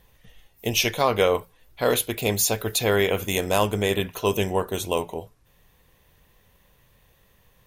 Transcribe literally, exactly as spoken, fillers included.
In Chicago, Harris became secretary of the Amalgamated Clothing Workers Local.